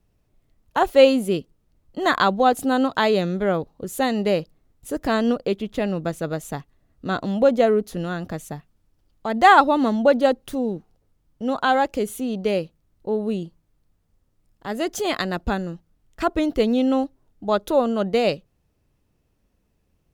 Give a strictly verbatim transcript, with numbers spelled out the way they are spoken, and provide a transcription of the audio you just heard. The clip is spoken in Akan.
Afei dze, na aboatena no ayɛ mbrɛw osiandɛ sekan no etwitwa no basabasa ma mbogya rutu no ankasa. Ɔdaa hɔ ma mbogya tuu no ara kesii dɛ owui. Adze kyee anapa no, kapintanyi no bɔtoo no dɛ